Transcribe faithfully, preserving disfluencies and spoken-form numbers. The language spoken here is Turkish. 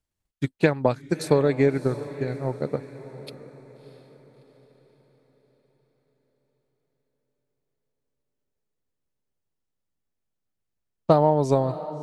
Dükkan baktık sonra geri döndük yani o kadar. Tamam o zaman.